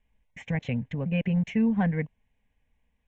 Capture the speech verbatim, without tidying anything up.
stretching to a gaping two hundred.